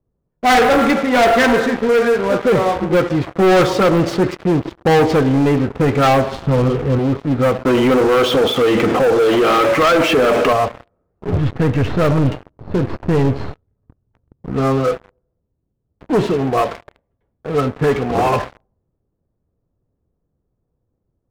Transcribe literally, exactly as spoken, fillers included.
Alright, let me get the uh, camera situated. Let's, uh, we got these four seven sixteenths bolts that you need to take out, so it loosens up the universal so you can pull the uh, drive shaft off. Just take your seven sixteenths, now loosen them up, and then take them off.